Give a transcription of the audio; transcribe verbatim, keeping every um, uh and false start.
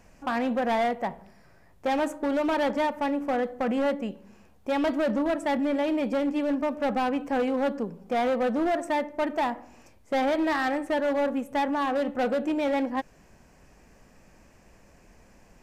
પાણી ભરાયા હતા, તેમજ સ્કૂલોમાં રજા આપવાની ફરજ પડી હતી, તેમજ વધુ વરસાદને લઈને જનજીવન પણ પ્રભાવિત થયું હતું। ત્યારે વધુ વરસાદ પડતા શહેરના આનંદ સરોવર વિસ્તારમાં આવેલ પ્રગતિ મેદાન ખાતે